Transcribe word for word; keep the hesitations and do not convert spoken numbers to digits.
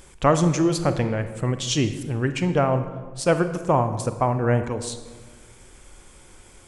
Tarzan drew his hunting knife from its sheath and, reaching down, severed the thongs that bound her ankles.